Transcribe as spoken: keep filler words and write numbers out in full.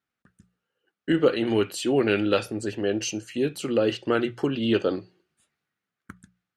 Über Emotionen lassen sich Menschen viel zu leicht manipulieren.